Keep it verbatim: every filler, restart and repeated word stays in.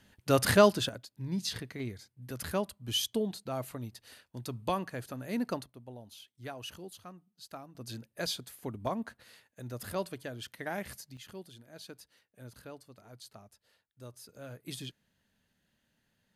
Dat geld is uit niets gecreëerd. Dat geld bestond daarvoor niet. Want de bank heeft aan de ene kant op de balans jouw schuld gaan staan. Dat is een asset voor de bank. En dat geld wat jij dus krijgt, die schuld is een asset. En het geld wat uitstaat, dat uh, is dus